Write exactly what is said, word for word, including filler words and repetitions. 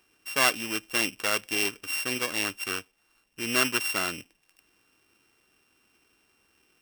thought you would think God gave a single answer. Remember, son,